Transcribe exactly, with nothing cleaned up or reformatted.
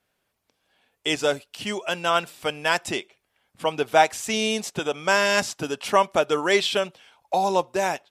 is a QAnon fanatic. From the vaccines to the mask to the Trump adoration, all of that